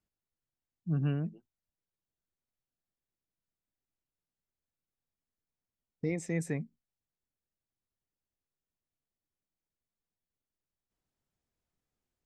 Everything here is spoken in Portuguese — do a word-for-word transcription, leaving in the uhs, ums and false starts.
Uhum. Sim, sim, sim.